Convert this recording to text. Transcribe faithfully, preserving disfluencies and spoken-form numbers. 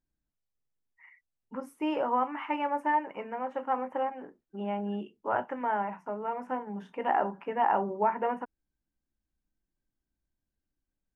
بصي، هو اهم حاجه مثلا ان انا اشوفها مثلا، يعني وقت ما يحصل لها مثلا مشكله او كده، او واحده مثلا